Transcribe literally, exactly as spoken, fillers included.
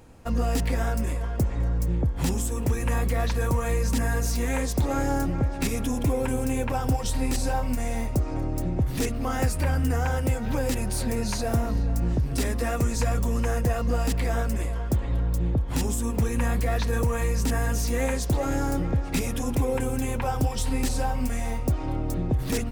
облаками. У судьбы на каждого из нас есть план, и тут горю не помочь слезами. Ведь моя страна не вылит слезам. Где-то высоко над облаками. У судьбы на каждого из нас есть план, и тут горю не помочь слезами.